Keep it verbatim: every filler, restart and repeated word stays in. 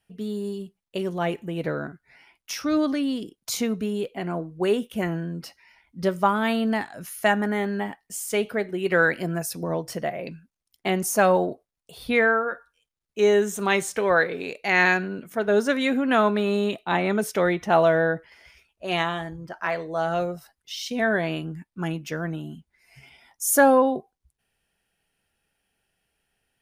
be a light leader, truly to be an awakened, divine, feminine, sacred leader in this world today. And so here is my story. And for those of you who know me, I am a storyteller and I love sharing my journey. So